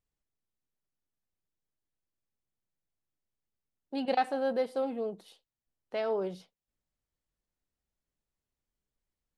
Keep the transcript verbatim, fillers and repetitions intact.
E graças a Deus estão juntos. Até hoje.